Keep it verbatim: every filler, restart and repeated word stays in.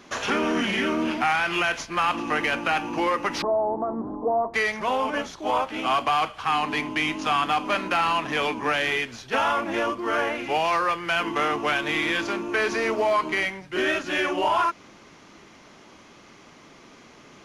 to you. And let's not forget that poor patrolman squawking, patrolman squawking about pounding beats on up and downhill grades. Downhill grades. For remember, when he isn't busy walking, busy walking.